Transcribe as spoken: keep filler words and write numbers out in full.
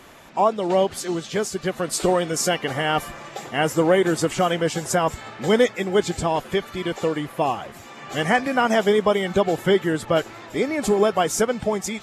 on the ropes. It was just a different story in the second half as the Raiders of Shawnee Mission South win it in Wichita fifty to thirty-five. Manhattan did not have anybody in double figures, but the Indians were led by seven points each.